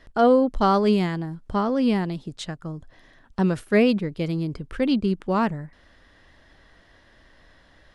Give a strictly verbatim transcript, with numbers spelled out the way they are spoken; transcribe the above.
"Oh, Pollyanna, Pollyanna," he chuckled, "I'm afraid you're getting into pretty deep water."